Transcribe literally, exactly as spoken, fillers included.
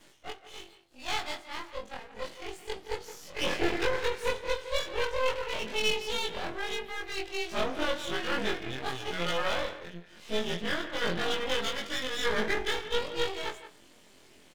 Yeah, that's half the time. Vacation. I'm ready for vacation. How's that sugar hitting you? You doing alright? Can you hear it? Let me see you.